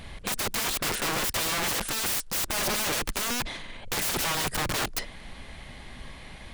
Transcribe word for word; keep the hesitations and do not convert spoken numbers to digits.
If the task performance can use the first spasmodic, then it's entirely complete.